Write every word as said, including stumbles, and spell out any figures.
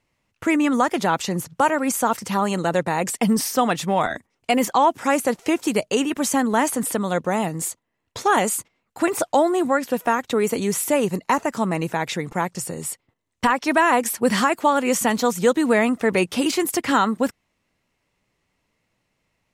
premium luggage options, buttery soft Italian leather bags, and so much more. And is all priced at fifty to eighty percent less than similar brands. Plus, Quince only works with factories that use safe and ethical manufacturing practices. Pack your bags with high-quality essentials you'll be wearing for vacations to come with